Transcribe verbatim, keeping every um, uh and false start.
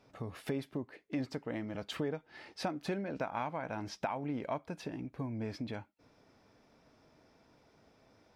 på Facebook, Instagram eller Twitter, samt tilmeld dig Arbejderens daglige opdatering på Messenger.